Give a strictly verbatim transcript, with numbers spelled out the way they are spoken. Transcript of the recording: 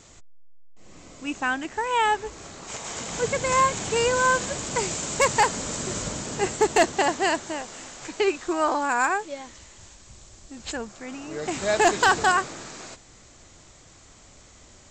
We found a crab. Look at that, Caleb. Pretty cool, huh? Yeah. It's so pretty. You're a catfish.